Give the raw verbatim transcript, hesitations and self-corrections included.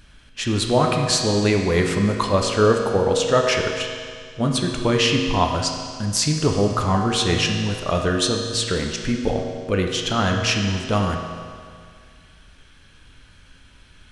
She was walking slowly away from the cluster of coral structures. Once or twice she paused and seemed to hold conversation with others of the strange people, but each time she moved on.